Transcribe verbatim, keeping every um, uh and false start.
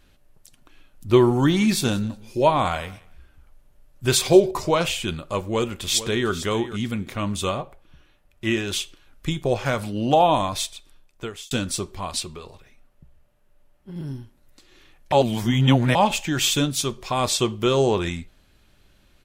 The reason why this whole question of whether to stay or go even comes up is people have lost their sense of possibility. Mm. Oh, you know, lost your sense of possibility